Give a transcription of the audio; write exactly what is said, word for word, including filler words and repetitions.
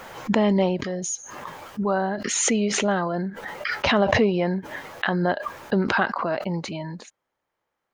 Their neighbours were Siuslawan, Kalapuyan and the Umpqua Indians.